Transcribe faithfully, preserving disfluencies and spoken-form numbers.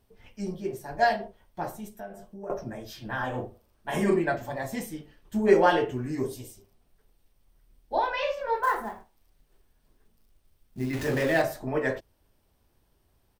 Ingie ni saa gani? Persistence huwa tunaishi nayo. Na hiyo ndio inatufanya sisi tuwe wale tulio sisi. Wewe umeishi Mombasa? Nilitembelea siku moja